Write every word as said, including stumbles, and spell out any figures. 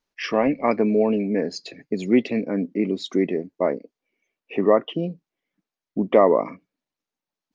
"Shrine of the Morning Mist" is written and illustrated by Hiroki Odawa.